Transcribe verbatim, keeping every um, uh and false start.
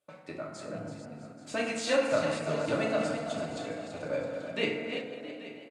ってたんですよね。採血し合ってたんですけど、やめたんですよ、戦いを。で、